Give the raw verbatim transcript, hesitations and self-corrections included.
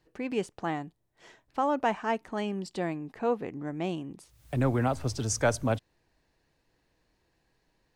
the previous plan, followed by high claims during COVID, remains. I know we're not supposed to discuss much